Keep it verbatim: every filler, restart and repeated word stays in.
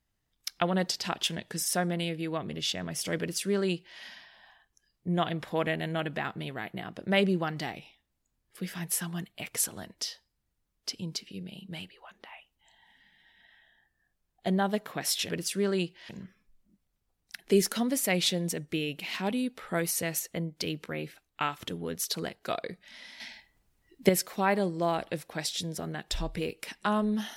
I wanted to touch on it because so many of you want me to share my story, but it's really not important and not about me right now. But maybe one day, if we find someone excellent to interview me, maybe one day. Another question, but it's really, these conversations are big. How do you process and debrief afterwards to let go? There's quite a lot of questions on that topic. Um,